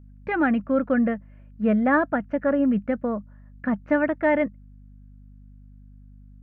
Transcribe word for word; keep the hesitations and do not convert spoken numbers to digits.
ഒറ്റ മണിക്കൂർ കൊണ്ട് എല്ലാ പച്ചക്കറിയും വിറ്റപ്പോ കച്ചവടക്കാരൻ